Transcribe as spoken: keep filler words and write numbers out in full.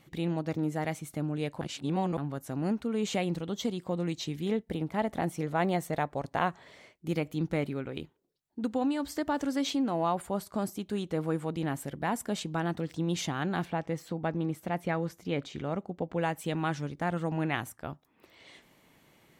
prin modernizarea sistemului economic și învățământului și a introducerii codului civil prin care Transilvania se raporta direct Imperiului. După o mie opt sute patruzeci și nouă au fost constituite Voivodina Sârbească și Banatul Timișan, aflate sub administrația austriecilor, cu populație majoritar românească.